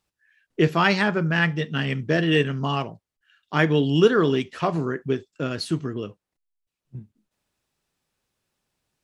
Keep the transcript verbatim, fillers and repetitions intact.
If I have a magnet and I embed it in a model, I will literally cover it with uh, super glue.